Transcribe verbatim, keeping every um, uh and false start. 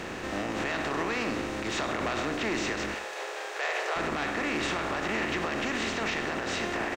Um vento ruim que sopra más notícias. Bertolt Macri e sua quadrilha de bandidos estão chegando à cidade.